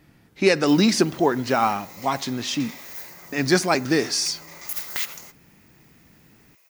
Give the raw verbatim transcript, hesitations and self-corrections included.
He had the least important job, watching the sheep. And just like this,